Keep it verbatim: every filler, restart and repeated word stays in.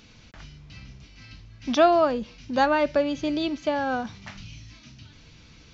джой давай повеселимся